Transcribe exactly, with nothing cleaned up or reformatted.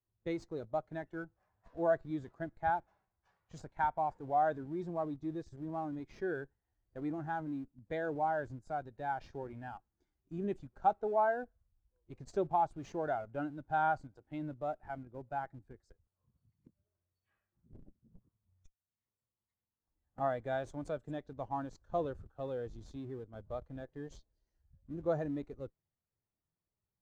basically a butt connector, or I could use a crimp cap, just a cap off the wire. The reason why we do this is we want to make sure that we don't have any bare wires inside the dash shorting out. Even if you cut the wire, it could still possibly short out. I've done it in the past, and it's a pain in the butt having to go back and fix it. Alright guys, so once I've connected the harness color for color, as you see here with my butt connectors, I'm going to go ahead and make it look